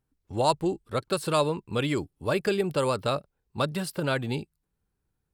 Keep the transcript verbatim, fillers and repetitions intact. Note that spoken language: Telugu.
వాపు, రక్తస్రావం మరియు వైకల్యం తర్వాత మధ్యస్థ నాడిని.